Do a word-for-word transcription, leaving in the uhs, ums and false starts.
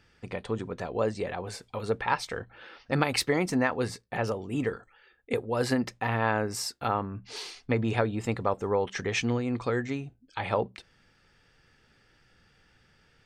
I think I told you what that was yet. I was I was a pastor, and my experience in that was as a leader. It wasn't as um, maybe how you think about the role traditionally in clergy. I helped